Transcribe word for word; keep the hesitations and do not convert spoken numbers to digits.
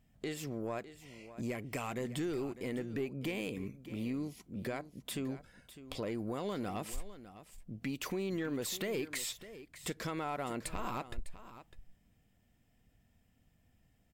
is what you gotta do in a big game. You've got to play well enough between your mistakes to come out on top